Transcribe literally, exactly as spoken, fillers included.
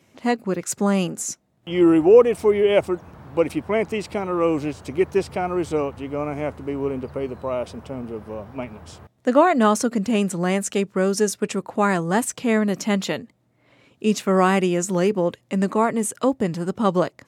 Hegwood explains. You're rewarded for your effort, but if you plant these kind of roses to get this kind of result, you're going to have to be willing to pay the price in terms of uh, maintenance. The garden also contains landscape roses which require less care and attention. Each variety is labeled, and the garden is open to the public.